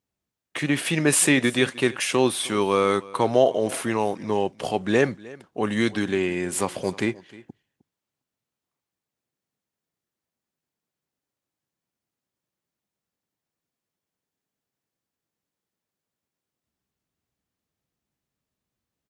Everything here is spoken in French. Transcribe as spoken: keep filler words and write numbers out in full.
que le film essaye de dire quelque chose sur euh, comment on fuit nos, nos problèmes au lieu de les affronter.